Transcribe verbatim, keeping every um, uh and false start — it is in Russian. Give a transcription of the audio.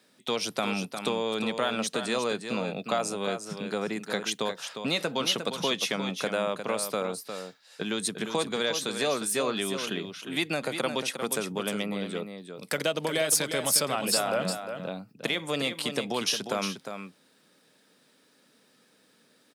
Тоже там, Тоже там кто, кто неправильно что делает, что ну, указывает, указывает говорит, как что. Как что. Мне это больше Мне подходит, больше чем, чем когда, когда просто, просто люди приходят, люди говорят, что сделали, сделали и ушли. ушли. Видно, как Видно, рабочий как процесс более-менее идет. идет. Когда добавляется эта эмоциональность, да? да? да, да. да. Требования какие-то больше там.